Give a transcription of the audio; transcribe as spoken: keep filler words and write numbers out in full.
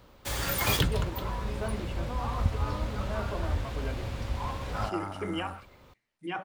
Ah. Che, che mi, ha, mi ha